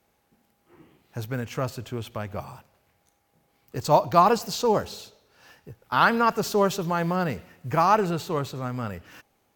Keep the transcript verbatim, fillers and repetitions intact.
has been entrusted to us by God. It's all, God is the source. I'm not the source of my money. God is the source of my money.